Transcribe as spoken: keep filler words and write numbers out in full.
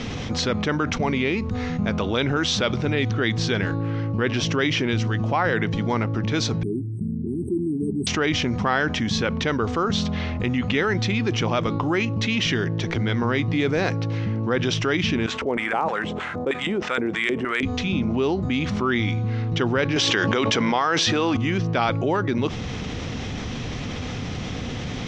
September twenty-eighth at the Lyndhurst seventh and eighth Grade Center. Registration is required if you want to participate. Registration prior to September first, and you guarantee that you'll have a great t-shirt to commemorate the event. Registration is twenty dollars, but youth under the age of eighteen will be free. To register, go to mars hill youth dot org and look